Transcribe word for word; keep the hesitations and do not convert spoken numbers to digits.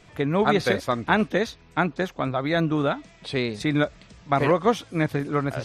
que no hubiese... Antes, antes, antes cuando había en duda, sí. si lo, Marruecos Pero, neces- lo necesitaba.